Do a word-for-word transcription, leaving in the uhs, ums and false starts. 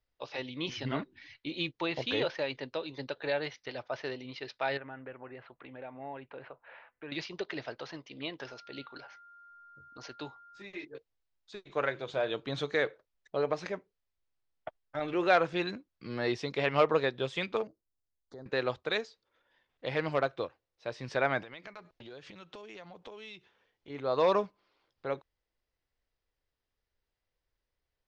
o sea, el inicio, Ujú. ¿no? Y, y pues Ok. sí, o sea, intentó, intentó crear este, la fase del inicio de Spider-Man, ver morir a su primer amor y todo eso, pero yo siento que le faltó sentimiento a esas películas, no sé tú. Sí, sí, correcto. O sea, yo pienso que lo que pasa es que Andrew Garfield me dicen que es el mejor porque yo siento que entre los tres es el mejor actor. O sea, sinceramente, me encanta. Yo defiendo a Toby, amo a Toby y lo adoro. Pero